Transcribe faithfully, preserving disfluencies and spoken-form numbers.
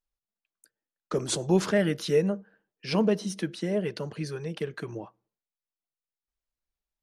Comme son beau-frère Étienne, Jean-Baptiste Pierre est emprisonné quelques mois.